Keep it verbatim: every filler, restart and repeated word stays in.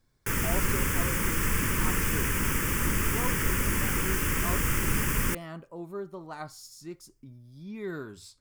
Also, however, growth in the members of the band over the last six years.